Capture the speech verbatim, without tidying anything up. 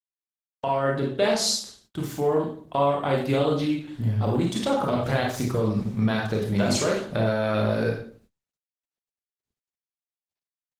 are the best to form our ideology. Yeah. Uh, we need to talk about a practical map that we That's need. right. Uh,